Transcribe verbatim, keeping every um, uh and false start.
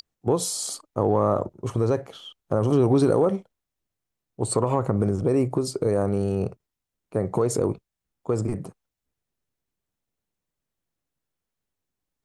بص، هو مش متذكر، انا ما شفتش غير الجزء الاول. والصراحه كان بالنسبه لي جزء يعني كان كويس قوي، كويس جدا.